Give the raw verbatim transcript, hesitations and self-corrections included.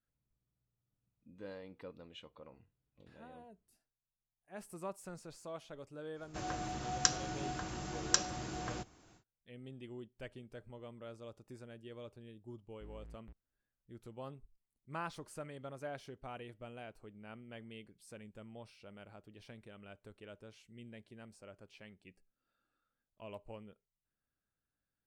de inkább nem is akarom. Hát, ezt az AdSense-es szarságot levéve én mindig úgy tekintek magamra ez alatt a tizenegy év alatt, hogy egy good boy voltam YouTube-on. Mások szemében az első pár évben lehet, hogy nem, meg még szerintem most sem, mert hát ugye senki nem lehet tökéletes, mindenki nem szeretett senkit alapon.